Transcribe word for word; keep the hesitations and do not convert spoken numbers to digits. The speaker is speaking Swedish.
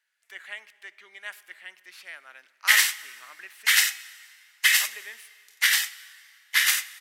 Efterskänkte, kungen efterskänkte tjänaren allting och han blev fri. Han blev en